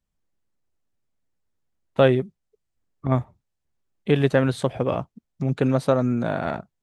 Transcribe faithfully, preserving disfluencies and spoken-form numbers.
طيب. اه. ايه اللي تعمل الصبح بقى؟ ممكن مثلا